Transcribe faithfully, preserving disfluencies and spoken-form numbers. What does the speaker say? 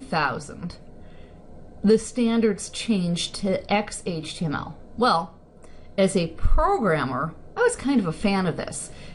thousand, the standards changed to X H T M L. Well, as a programmer, I was kind of a fan of this.